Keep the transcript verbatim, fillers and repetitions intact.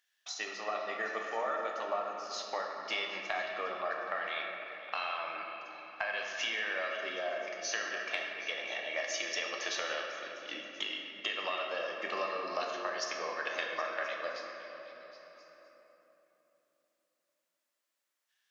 It was a lot bigger before, but a lot of the support did, in fact, go to Mark Carney. Um, out of fear of the, uh, the Conservative candidate getting in, I guess he was able to sort of get a lot of the get a lot of the left parties to go over to him, Mark Carney was.